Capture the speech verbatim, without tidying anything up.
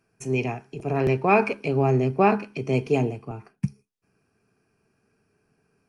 banatzen dira: iparraldekoak, hegoaldekoak eta ekialdekoak.